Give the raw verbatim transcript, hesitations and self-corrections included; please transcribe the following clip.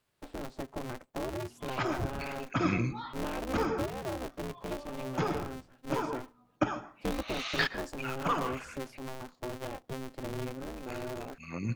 No sé, con actores, la verdad, Marvel, pero de películas animadas, no sé. Siento que las películas animadas es una joya increíble, la verdad.